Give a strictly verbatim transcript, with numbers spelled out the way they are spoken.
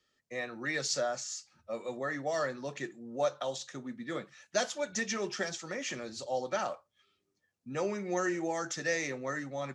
and reassess of, of where you are and look at what else could we be doing. That's what digital transformation is all about. Knowing where you are today and where you want to